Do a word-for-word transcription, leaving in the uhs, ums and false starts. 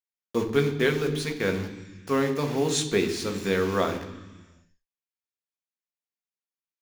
opened their lips again, throwing the whole space of their ride.